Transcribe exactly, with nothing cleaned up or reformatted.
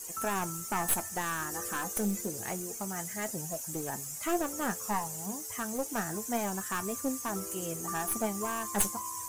กรัมต่อสัปดาห์นะคะจนถึงอายุประมาณ ห้าถึงหก เดือนถ้าน้ำหนักของทั้งลูกหมาลูกแมวนะคะไม่ขึ้นตามเกณฑ์นะคะแสดงว่าอาจจะ